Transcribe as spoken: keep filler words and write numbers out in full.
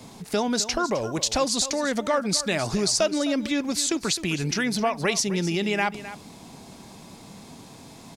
Film is Turbo, which tells the story of a garden snail who is suddenly imbued with super speed and dreams about racing in the Indianapolis...